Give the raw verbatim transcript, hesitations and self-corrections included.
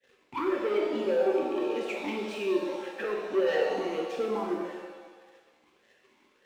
part of it, you know, is trying to help the, the team on